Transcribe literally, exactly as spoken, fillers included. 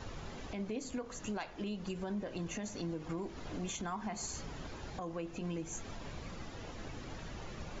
And this looks likely given the interest in the group, which now has a waiting list.